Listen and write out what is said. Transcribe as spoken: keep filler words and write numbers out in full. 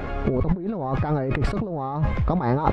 Ủa tóc biển luôn hả? Ca nghệ kiệt sức luôn hả? Các bạn ạ.